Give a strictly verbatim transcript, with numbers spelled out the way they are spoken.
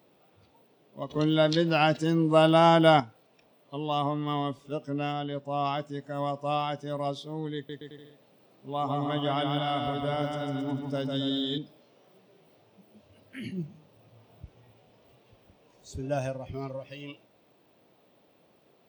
وكل بدعة ضلالة. اللهم وفقنا لطاعتك وطاعة رسولك. اللهم اجعلنا هداة مهتدين. بسم الله الرحمن الرحيم.